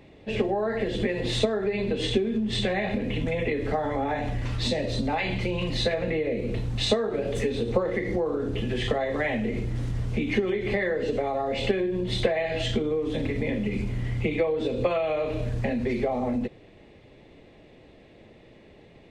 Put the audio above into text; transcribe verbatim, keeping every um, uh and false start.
Mister Warwick has been serving the student, staff, and community of Carmi since nineteen seventy-eight. Servant is the perfect word to describe Randy. He truly cares about our students, staff, schools, and community. He goes above and beyond.